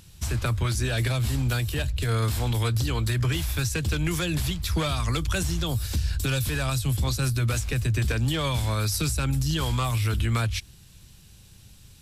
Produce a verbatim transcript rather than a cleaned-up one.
s'est imposé à Gravelines-Dunkerque vendredi. On débrief cette nouvelle victoire. Le président de la Fédération française de basket était à Niort ce samedi en marge du match